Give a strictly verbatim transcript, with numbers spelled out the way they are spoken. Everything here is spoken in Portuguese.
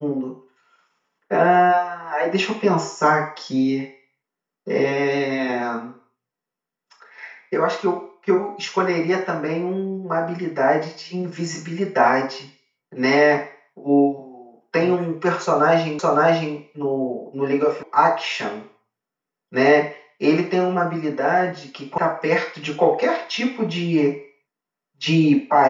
mundo. Ah, aí deixa eu pensar aqui. É, eu acho que eu, que eu escolheria também um- uma habilidade de invisibilidade, né? O, tem um personagem, personagem no, no League of Action, né? Ele tem uma habilidade que está perto de qualquer tipo de, de